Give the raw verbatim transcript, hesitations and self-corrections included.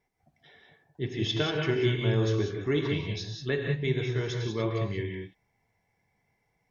If you start your emails with greetings, let me be the first to welcome you.